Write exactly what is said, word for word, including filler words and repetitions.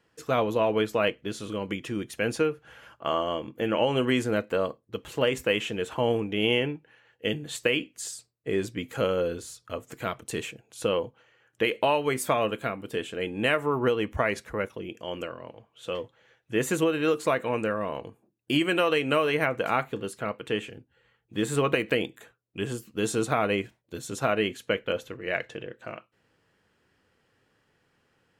Cloud was always like, this is going to be too expensive. Um, and the only reason that the, the PlayStation is honed in in the States is because of the competition. So they always follow the competition. They never really price correctly on their own. So this is what it looks like on their own. Even though they know they have the Oculus competition, this is what they think. This is this is how they this is how they expect us to react to their con.